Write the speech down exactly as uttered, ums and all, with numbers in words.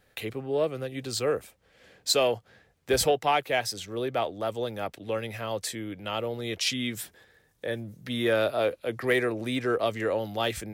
capable of and that you deserve. So this whole podcast is really about leveling up, learning how to not only achieve and be a, a, a greater leader of your own life and